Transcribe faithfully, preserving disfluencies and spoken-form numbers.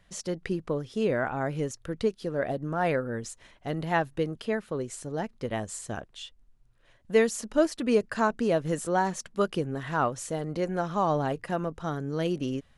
Listed people here are his particular admirers and have been carefully selected as such. There's supposed to be a copy of his last book in the house, and in the hall I come upon Lady